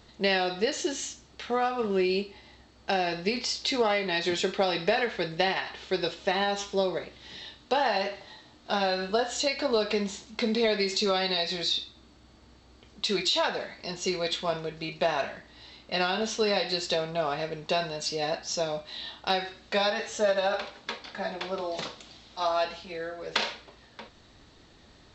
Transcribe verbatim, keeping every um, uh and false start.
Now this is probably, uh, these two ionizers are probably better for that, for the fast flow rate. But uh, let's take a look and compare these two ionizers to each other and see which one would be better. And honestly, I just don't know. I haven't done this yet, so I've got it set up kind of a little odd here with